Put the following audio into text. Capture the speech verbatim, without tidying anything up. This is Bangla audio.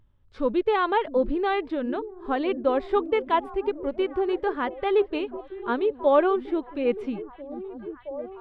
ছবিতে আমার অভিনয়ের জন্য হলের দর্শকদের কাছ থেকে প্রতিধ্বনিত হাততালি পেয়ে আমি পরম সুখ পেয়েছি।